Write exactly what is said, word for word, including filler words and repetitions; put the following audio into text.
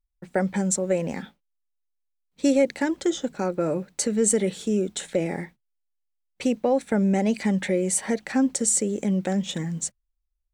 from Pennsylvania. He had come to Chicago to visit a huge fair. People from many countries had come to see inventions,